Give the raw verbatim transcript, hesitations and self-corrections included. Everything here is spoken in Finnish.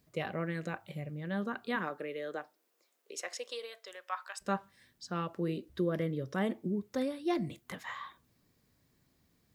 ja Ronilta, Hermionelta ja Hagridilta. Lisäksi kirje Tylypahkasta saapui tuoden jotain uutta ja jännittävää.